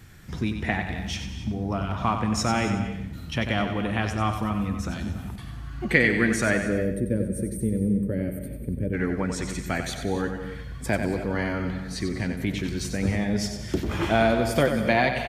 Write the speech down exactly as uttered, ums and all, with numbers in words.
complete package. We'll uh, hop inside and check out what it has to offer on the inside. Okay, we're inside the two thousand sixteen Alumacraft Competitor one sixty-five Sport. Let's have a look around, see what kind of features this thing has. Uh, let's start in the back.